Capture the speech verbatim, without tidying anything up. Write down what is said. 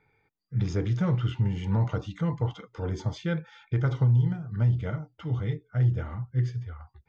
Les habitants, tous musulmans pratiquants, portent pour l'essentiel les patronymes Maïga, Touré, Haïdara, et cetera.